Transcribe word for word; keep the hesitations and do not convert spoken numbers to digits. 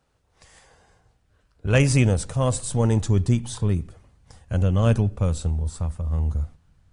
Laziness casts one into a deep sleep, and an idle person will suffer hunger.